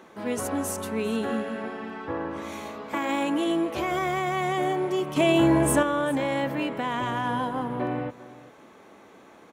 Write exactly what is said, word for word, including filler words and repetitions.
Christmas tree, hanging candy canes on every bough.